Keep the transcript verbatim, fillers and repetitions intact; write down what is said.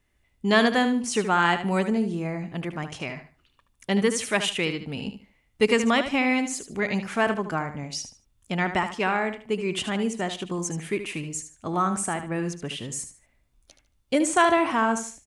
None of them survived more than a year under my care. And this frustrated me because my parents were incredible gardeners. In our backyard, they grew Chinese vegetables and fruit trees alongside rose bushes. Inside our house,